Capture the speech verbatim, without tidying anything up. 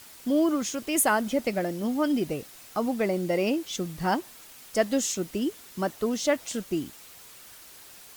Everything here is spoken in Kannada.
ಮೂರು ಶ್ರುತಿ ಸಾಧ್ಯತೆಗಳನ್ನು ಹೊಂದಿದೆ, ಅವುಗಳೆಂದರೆ ಶುದ್ಧ, ಚತುಶ್ರುತಿ ಮತ್ತು ಷಟ್ಶ್ರುತಿ.